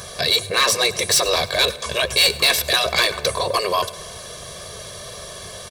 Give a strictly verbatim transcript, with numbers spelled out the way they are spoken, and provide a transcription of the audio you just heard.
है राजनैतिक सल्लाहकार र ए एफ एल आयुक्तको अनुभव।